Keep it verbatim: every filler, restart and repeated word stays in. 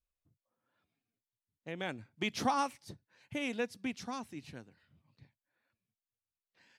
Amen. Betrothed. Hey, let's betroth each other. Okay.